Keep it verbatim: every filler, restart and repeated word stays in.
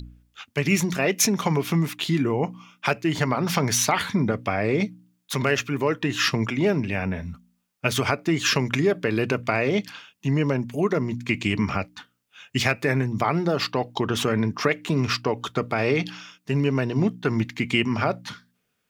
Bei diesen dreizehn Komma fünf Kilo hatte ich am Anfang Sachen dabei, zum Beispiel wollte ich jonglieren lernen. Also hatte ich Jonglierbälle dabei, die mir mein Bruder mitgegeben hat. Ich hatte einen Wanderstock oder so einen Trekkingstock dabei, den mir meine Mutter mitgegeben hat.